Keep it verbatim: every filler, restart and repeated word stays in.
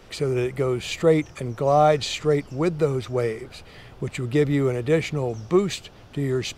so that it goes straight and glides straight with those waves, which will give you an additional boost to your speed.